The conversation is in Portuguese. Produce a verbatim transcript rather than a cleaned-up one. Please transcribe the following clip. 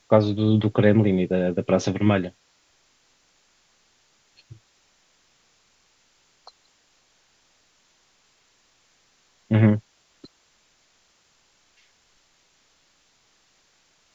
por causa do, do Kremlin e da, da Praça Vermelha. Uhum.